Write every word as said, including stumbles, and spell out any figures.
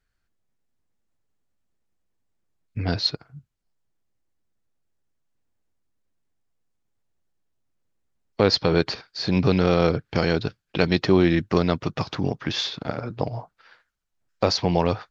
مثلا. Ouais, c'est pas bête. C'est une bonne euh, période. La météo est bonne un peu partout en plus, euh, dans, à ce moment-là.